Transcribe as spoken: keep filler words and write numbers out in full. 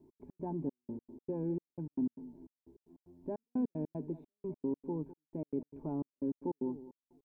Dunder, Joe seven. Dakota had the shameful fourth crusade at twelve oh four.